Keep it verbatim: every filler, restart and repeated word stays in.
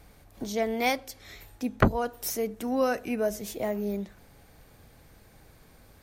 Jeanette die Prozedur über sich ergehen.